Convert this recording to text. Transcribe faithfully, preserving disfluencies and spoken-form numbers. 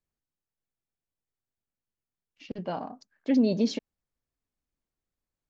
是的，就是你已经选